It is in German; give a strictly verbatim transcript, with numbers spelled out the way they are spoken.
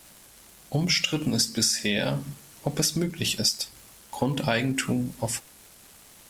Umstritten ist bisher, ob es möglich ist, Grundeigentum auf